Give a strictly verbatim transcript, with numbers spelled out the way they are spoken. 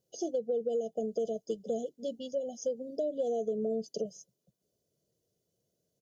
se devuelve a la cantera Tigray debido a la segunda oleada de monstruos.